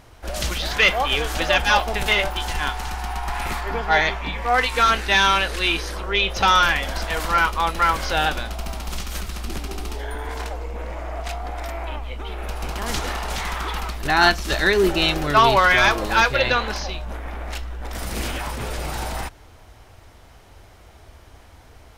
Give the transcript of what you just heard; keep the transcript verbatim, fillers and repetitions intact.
Which is fifty, oh, because I'm out to fifty now. Alright, you've already gone down at least three times at round, on round seven. Now it's the early game where Don't we worry, struggle, I, I okay? would have done the sequel.